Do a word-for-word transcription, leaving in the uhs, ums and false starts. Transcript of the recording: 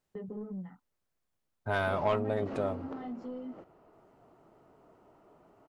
বলুন না। হ্যাঁ, তো আমার অনলাইনটা। যেটা মনে হয় যে